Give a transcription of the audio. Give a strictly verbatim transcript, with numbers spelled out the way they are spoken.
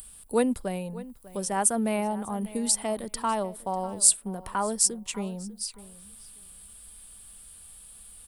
Gwynplaine was as a man on whose head a tile falls from the palace of dreams.